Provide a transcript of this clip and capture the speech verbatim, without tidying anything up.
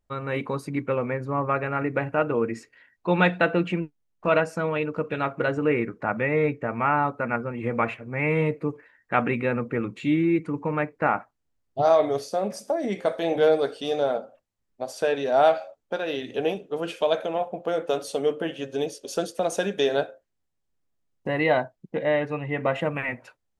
e conseguir pelo menos uma vaga na Libertadores. Como é que tá teu time de coração aí no Campeonato Brasileiro? Tá bem? Tá mal? Tá na zona de rebaixamento? Tá brigando pelo título? Como é que tá? Ah, o meu Santos está aí, capengando aqui na, na Série A. Peraí, eu nem, eu vou te falar que eu não acompanho tanto, sou meio perdido. Nem, o Santos está na Série B, né? Série A, é zona de rebaixamento.